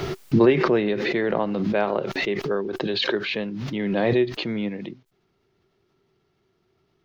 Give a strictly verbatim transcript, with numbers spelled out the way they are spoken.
Blakely appeared on the ballot paper with the description "United Community".